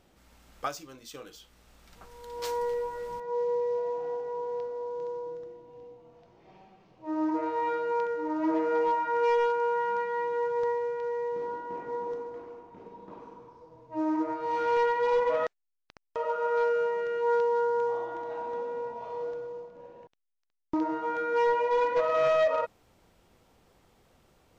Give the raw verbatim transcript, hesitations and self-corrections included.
Paz y bendiciones.